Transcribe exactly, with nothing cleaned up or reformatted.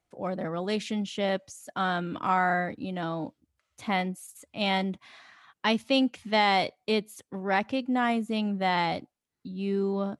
or their relationships um, are, you know, tense. And I think that it's recognizing that you